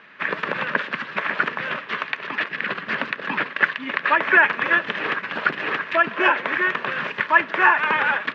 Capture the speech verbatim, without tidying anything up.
Fight back, nigga! Fight back, nigga! Fight back!